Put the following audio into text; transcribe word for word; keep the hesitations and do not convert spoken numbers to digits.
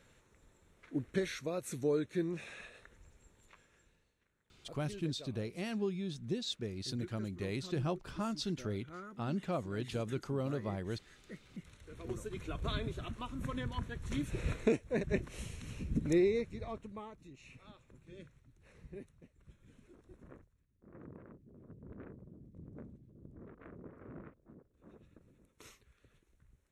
und pechschwarze Wolken. Questions today, and we'll use this space in the coming days to help concentrate on coverage of the coronavirus. Man musste die Klappe eigentlich abmachen von dem Objektiv? Nee, geht automatisch. Ah, okay.